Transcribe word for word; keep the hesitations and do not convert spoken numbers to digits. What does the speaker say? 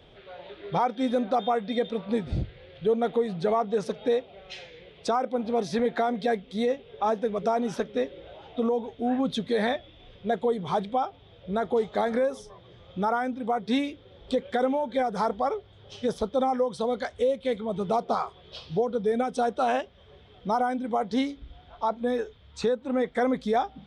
Bharatiya Janata party के प्रतिनिधि जो न कोई जवाब दे सकते, चार पंचवर्षीय में काम क्या किए आज तक बता नहीं सकते, तो लोग ऊब चुके हैं। न कोई भाजपा, न कोई कांग्रेस, नारायण त्रिपाठी के कर्मों के आधार पर ये सत्रह लोकसभा का एक एक मतदाता वोट देना चाहता है। नारायण त्रिपाठी अपने क्षेत्र में कर्म किया,